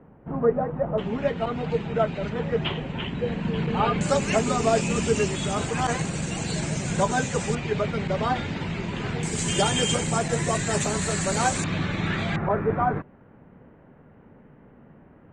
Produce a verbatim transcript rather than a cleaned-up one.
तो भैया के अधूरे कामों को पूरा करने के लिए आप सब खंडवासियों से मेरी प्रार्थना है, कमल के फूल के बटन दबाएं, ज्ञानेश्वर पाटिल को अपना सांसद बनाएं और विकास